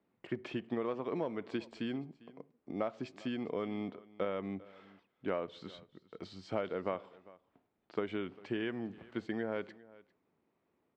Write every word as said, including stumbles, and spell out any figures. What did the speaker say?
Kritiken oder was auch immer mit sich ziehen, nach sich ziehen und ähm, ja, es ist, es ist halt einfach, solche Themen, deswegen halt